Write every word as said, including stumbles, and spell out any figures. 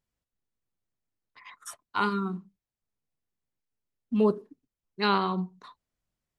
Ờ, một ờ,